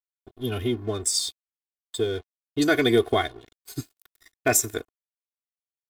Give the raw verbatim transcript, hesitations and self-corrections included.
you know, he wants to, he's not going to go quietly. That's the thing.